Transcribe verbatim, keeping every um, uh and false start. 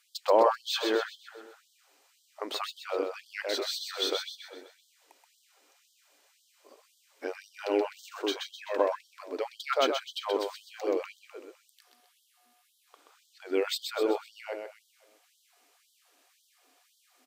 stars here. I'm sorry, uh, Texas, and I look for it tomorrow, but don't touch it until it's feel it. See, there's still